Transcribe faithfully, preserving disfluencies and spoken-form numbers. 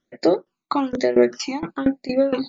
Con la intervención activa del